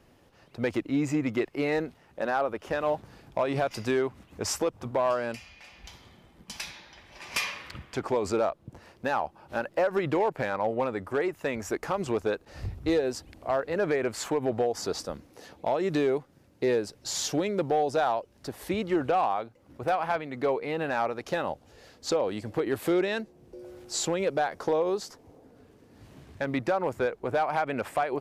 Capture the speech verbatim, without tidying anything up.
To make it easy to get in and out of the kennel, all you have to do is slip the bar in to close it up. Now, on every door panel, one of the great things that comes with it is our innovative swivel bowl system. All you do is swing the bowls out to feed your dog without having to go in and out of the kennel. So you can put your food in, swing it back closed, and be done with it without having to fight with